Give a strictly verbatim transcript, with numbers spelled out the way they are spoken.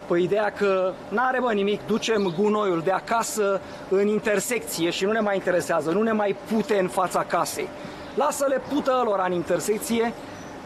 Păi ideea că n-are bă nimic, ducem gunoiul de acasă în intersecție și nu ne mai interesează, nu ne mai pute în fața casei. Lasă-le pută lor în intersecție,